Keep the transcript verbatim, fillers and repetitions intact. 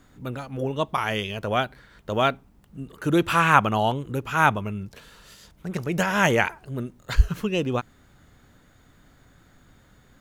มันก็มูนก็ไปอย่างเงี้ยแต่ว่าแต่ว่าคือด้วยภาพอะน้องด้วยภาพอะมันมันยังไม่ได้อ่ะมันพูดไงดีวะ